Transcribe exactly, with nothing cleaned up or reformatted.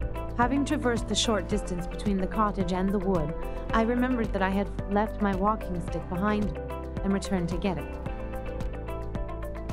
Having traversed the short distance between the cottage and the wood, I remembered that I had left my walking stick behind me and returned to get it.